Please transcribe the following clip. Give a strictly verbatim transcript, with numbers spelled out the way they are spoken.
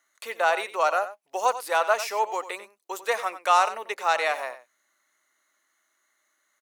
ਖਿਡਾਰੀ ਦੁਆਰਾ ਬਹੁਤ ਜ਼ਿਆਦਾ ਸ਼ੋਅ ਬੋਟਿੰਗ ਉਸਦੇ ਹੰਕਾਰ ਨੂੰ ਦਿਖਾ ਰਿਹਾ ਹੈ।